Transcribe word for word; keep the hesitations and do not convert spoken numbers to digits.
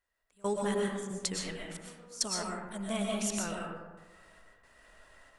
The old man listened to him, sorrow, and then he spoke.